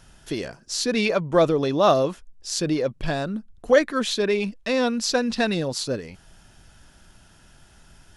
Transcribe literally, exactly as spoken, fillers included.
Philadelphia, City of Brotherly Love, City of Penn, Quaker City, and Centennial City.